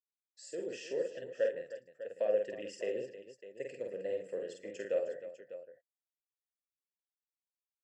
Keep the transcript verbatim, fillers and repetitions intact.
Sue was short and pregnant, the father-to-be stated, thinking of a name for his future daughter.